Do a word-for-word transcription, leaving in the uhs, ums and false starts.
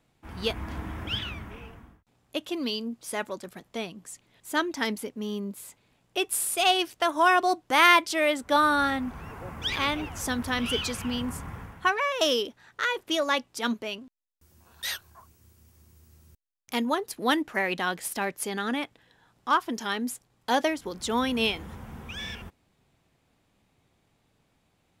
Yep. It can mean several different things. Sometimes it means, it's safe, the horrible badger is gone. And sometimes it just means, hooray, I feel like jumping. And once one prairie dog starts in on it, oftentimes others will join in.